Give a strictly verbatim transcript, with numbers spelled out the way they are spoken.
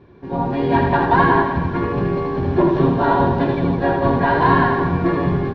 O homem ia acabar, com chuva ou sem chuva, vou pra lá.